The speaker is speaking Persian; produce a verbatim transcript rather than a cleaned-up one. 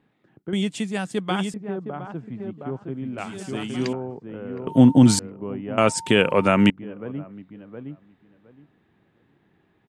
ببین یه چیزی هست، یه بحثی که بحث فیزیکی و خیلی لحظه‌ای و اون اون زیبایی است که آدم می‌بینه، ولی